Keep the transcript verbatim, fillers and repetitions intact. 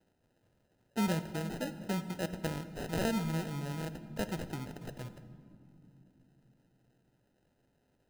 In der Tinte finden etwa in derselben Menge Statistiken statt.